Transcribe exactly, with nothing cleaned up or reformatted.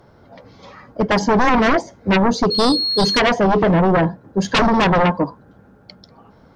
Eta zorionez, nagusiki, euskaraz egiten ari da, euskalduna delako.